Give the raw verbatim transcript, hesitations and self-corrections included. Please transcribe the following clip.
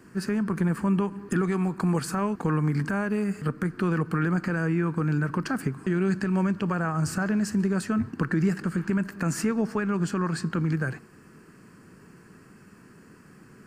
Parece bien porque en el fondo es lo que hemos conversado con los militares respecto de los problemas que ha habido con el narcotráfico. Yo creo que este es el momento para avanzar en esa indicación porque hoy día efectivamente están ciegos fuera de lo que son los recintos militares.